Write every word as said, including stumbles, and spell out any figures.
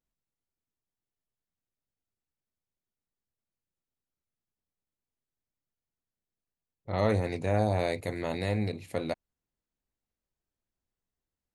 اه يعني ده كان معناه ان الفلاح